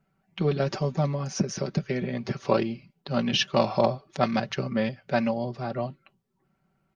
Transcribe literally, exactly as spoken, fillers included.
دولت‌ها و مؤسسات غیر انتفاعی، دانشگاه‌ها و مجامع و نوآوران